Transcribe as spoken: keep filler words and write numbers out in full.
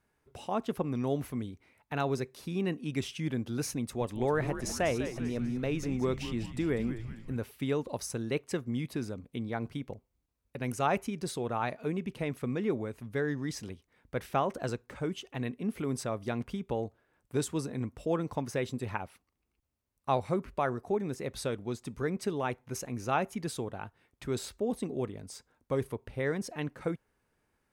Departure from the norm for me, and I was a keen and eager student listening to what Laura had to say and the amazing work she is doing in the field of selective mutism in young people. An anxiety disorder I only became familiar with very recently, but felt as a coach and an influencer of young people, this was an important conversation to have. Our hope by recording this episode was to bring to light this anxiety disorder to a sporting audience, both for parents and coaches.